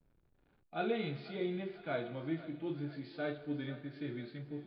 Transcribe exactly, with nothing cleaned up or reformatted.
A lei em si é ineficaz, uma vez que todos esses sites poderiam ter serviços em português.